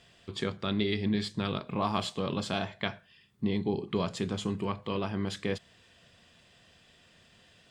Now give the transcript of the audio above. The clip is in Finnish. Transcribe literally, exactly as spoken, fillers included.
sijoittaa niihin, niin sitten näillä rahastoilla sä ehkä niin kuin tuot sitä sun tuottoa lähemmäs keskiä.